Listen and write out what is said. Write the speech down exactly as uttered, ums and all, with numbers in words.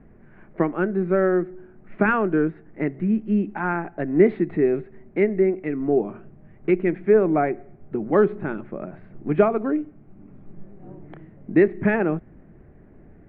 from undeserved founders and D E I initiatives ending and more. It can feel like the worst time for us. Would y'all agree? This panel